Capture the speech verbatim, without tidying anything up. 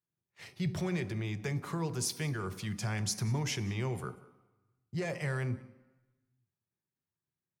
He pointed to me, then curled his finger a few times to motion me over. Yeah, Aaron,